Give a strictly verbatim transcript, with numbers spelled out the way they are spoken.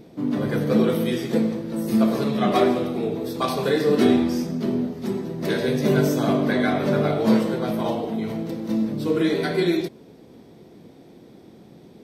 Ela que é educadora física, está fazendo um trabalho junto com o Espaço Andrés Rodrigues. E a gente, nessa pegada pedagógica, vai falar um pouquinho sobre aquele